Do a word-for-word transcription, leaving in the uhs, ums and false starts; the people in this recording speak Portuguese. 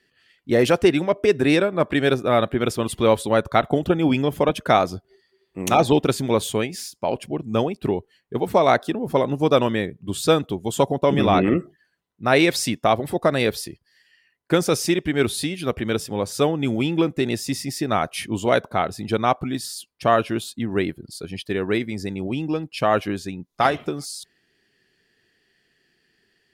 E aí já teria uma pedreira na primeira, na primeira semana dos playoffs do Wild Card contra New England fora de casa. Hum. Nas outras simulações, Baltimore não entrou. Eu vou falar aqui, não vou falar, não vou dar nome do santo, vou só contar o milagre. Uhum. Na A F C, tá? Vamos focar na A F C. Kansas City, primeiro seed, na primeira simulação. New England, Tennessee, Cincinnati. Os Wild Cards, Indianapolis, Chargers e Ravens. A gente teria Ravens em New England, Chargers em Titans.